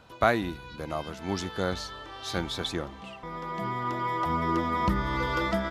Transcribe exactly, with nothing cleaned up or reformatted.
espai de noves músiques, sensacions.